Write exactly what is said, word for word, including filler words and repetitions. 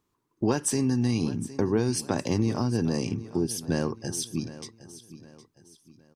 What's in the name? A rose by any other name would smell as sweet.